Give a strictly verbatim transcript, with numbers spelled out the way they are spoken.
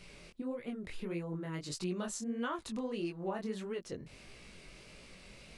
Your Imperial Majesty must not believe what is written.